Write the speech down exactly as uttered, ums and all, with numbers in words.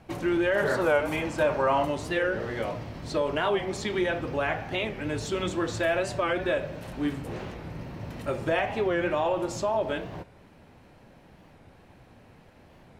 through there, sure. So that means that we're almost there. There we go. So now we can see we have the black paint, and as soon as we're satisfied that we've evacuated all of the solvent,